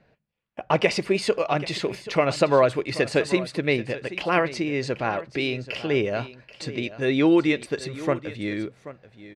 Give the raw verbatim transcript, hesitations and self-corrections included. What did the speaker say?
I guess if we sort of, I'm just sort of trying to summarise what you said. So it seems to me that the clarity is about being clear to the, the audience that's in front of you